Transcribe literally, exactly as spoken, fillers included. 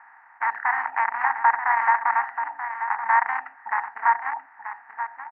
Euskal Herria parta delako noski, Aznarrek gaztigatu, gaztigatu.